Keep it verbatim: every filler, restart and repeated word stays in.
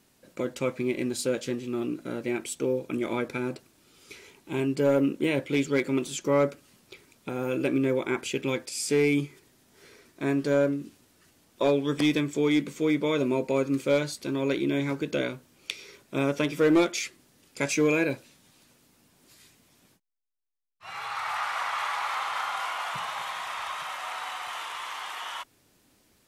by typing it in the search engine on uh, the App Store on your iPad. And um, yeah, please rate, comment, subscribe. Uh, let me know what apps you'd like to see, and um, I'll review them for you before you buy them. I'll buy them first and I'll let you know how good they are. Uh, thank you very much. Catch you all later.